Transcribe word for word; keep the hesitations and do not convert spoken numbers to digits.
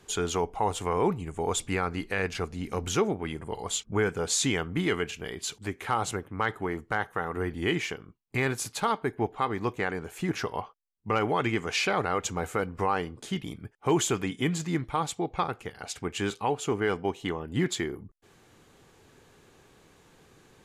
or parts of our own universe beyond the edge of the observable universe, where the C M B originates, the cosmic microwave background radiation, and it's a topic we'll probably look at in the future. But I want to give a shout out to my friend Brian Keating, host of the Into the Impossible podcast, which is also available here on YouTube.